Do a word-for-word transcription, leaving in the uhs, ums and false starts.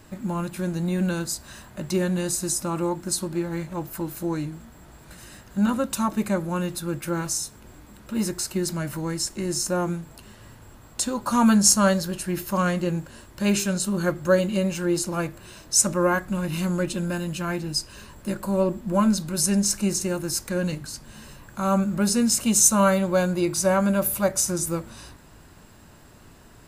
like monitoring the new nurse at dear nurses dot org. This will be very helpful for you. Another topic I wanted to address, please excuse my voice, is um, two common signs which we find in patients who have brain injuries like subarachnoid hemorrhage and meningitis. They're called, one's Brzezinski's, the other's Koenig's. Um, Brzezinski's sign when the examiner flexes the